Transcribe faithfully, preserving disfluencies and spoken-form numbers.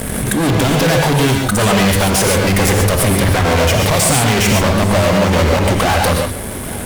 úgy döntenek, hogy ők valamiért nem szeretnék ezeket a fintech megoldásokat használni, és maradnak a magyar bankjuk által